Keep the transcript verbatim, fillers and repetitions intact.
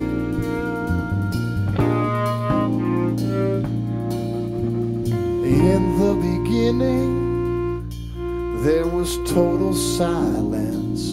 In the beginning, there was total silence.